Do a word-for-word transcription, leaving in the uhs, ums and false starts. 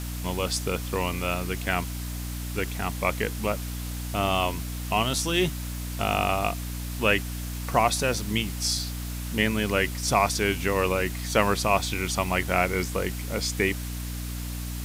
unless to throw in the the camp the camp bucket. But um, honestly, uh, like processed meats, mainly like sausage or like summer sausage or something like that, is like a staple